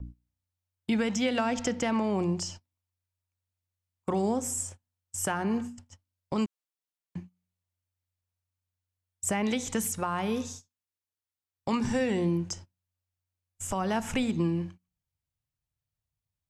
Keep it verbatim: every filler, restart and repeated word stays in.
Über dir leuchtet der Mond, groß, sanft und sein Licht ist weich, umhüllend, voller Frieden.